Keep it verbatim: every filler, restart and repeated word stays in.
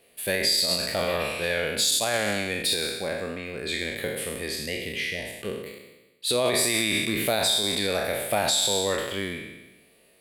face on the cover there, inspiring you into whatever meal it is you're going to cook from his Naked Chef book. So obviously we, we fast, we do like a fast forward through